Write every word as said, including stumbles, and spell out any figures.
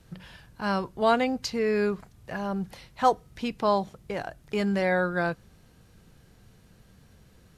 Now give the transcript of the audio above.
Uh, wanting to um, help people in their uh,